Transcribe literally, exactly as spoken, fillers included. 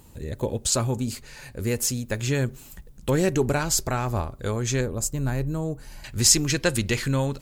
jako obsahových věcí, takže to je dobrá zpráva, jo, že vlastně najednou vy si můžete vydechnout